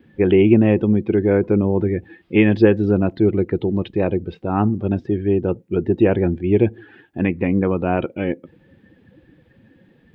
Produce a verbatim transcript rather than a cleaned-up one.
gelegenheid om u terug uit te nodigen. Enerzijds is er natuurlijk het honderdjarig bestaan van S T V dat we dit jaar gaan vieren. En ik denk dat we daar... Uh,